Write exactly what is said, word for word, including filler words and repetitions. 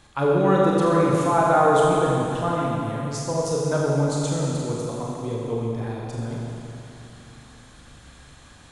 I warrant that during the five hours we've been reclining here, his thoughts have never once turned towards the hunt we are going to have tonight.